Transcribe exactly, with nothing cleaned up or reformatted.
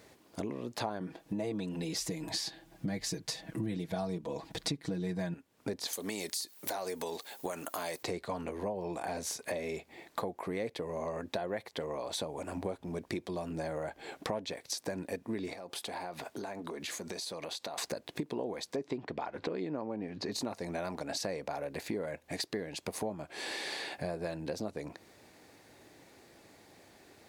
a lot of the time naming these things makes it really valuable, particularly then it's for me it's valuable when I take on the role as a co-creator or director, or so when I'm working with people on their uh, projects. Then it really helps to have language for this sort of stuff that people always they think about it, or you know when you, it's nothing that I'm going to say about it. If you're an experienced performer, uh, then there's nothing